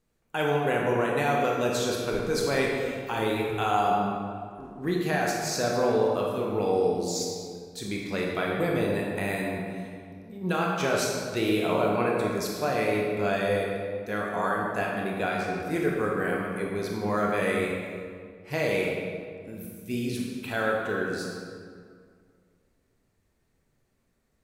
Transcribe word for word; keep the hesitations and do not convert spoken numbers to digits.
I won't ramble right now, but let's just put it this way. I um, recast several of the roles to be played by women, and not just the, oh, I want to do this play, but there aren't that many guys in the theater program. It was more of a, hey, these characters